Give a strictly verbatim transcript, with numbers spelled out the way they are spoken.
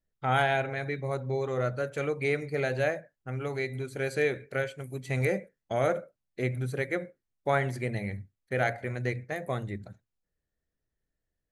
हाँ यार, मैं भी बहुत बोर हो रहा था। चलो गेम खेला जाए। हम लोग एक दूसरे से प्रश्न पूछेंगे और एक दूसरे के पॉइंट्स गिनेंगे। फिर आखिरी में देखते हैं कौन जीता।